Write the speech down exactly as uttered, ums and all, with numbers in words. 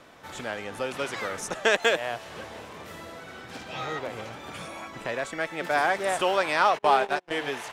shenanigans. Those those are gross. Yeah. What have we got here? Okay, Dashi making it back, yeah. Stalling out, but that move is